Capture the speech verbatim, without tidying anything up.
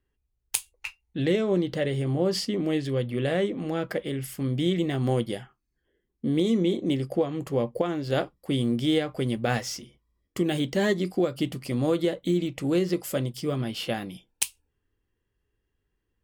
Leo ni tarehe mosi mwezi wa Julai mwaka elfu mbili na moja. Mimi nilikuwa mtu wa kwanza kuingia kwenye basi. Tunahitaji kuwa kitu kimoja ili tuweze kufanikiwa maishani.